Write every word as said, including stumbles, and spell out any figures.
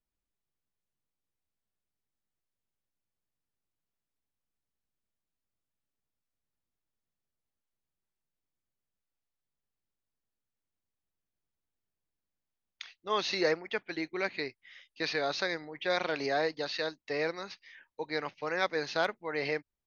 No, sí, hay muchas películas que, que se basan en muchas realidades, ya sea alternas o que nos ponen a pensar, por ejemplo.